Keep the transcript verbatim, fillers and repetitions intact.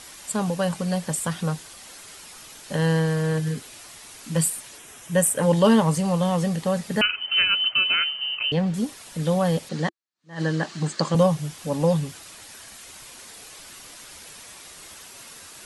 صعب بابا ياخدنا يفسحنا. أه بس بس والله العظيم والله العظيم بتقعد كده الايام دي اللي هو لا لا لا لا مفتقداها والله.